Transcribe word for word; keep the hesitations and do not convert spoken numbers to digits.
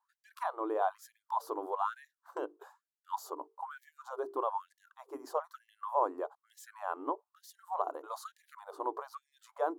Perché hanno le ali se non possono volare? Possono, come avevo già detto una volta, è che di solito non hanno voglia, ma se ne hanno, possono volare. Lo so perché me ne sono preso uno gigante